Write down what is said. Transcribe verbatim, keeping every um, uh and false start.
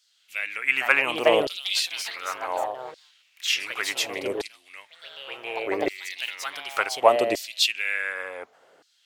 Livello. I livelli non durano tantissimo, dureranno cinque dieci minuti l'uno. Quindi, quindi per quanto difficile